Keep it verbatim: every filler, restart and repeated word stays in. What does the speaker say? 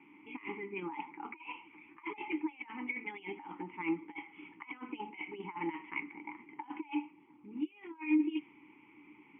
times as you like, okay? I'd like to play it a hundred million thousand times, but I don't think that we have enough time for that, okay? You, Lauren,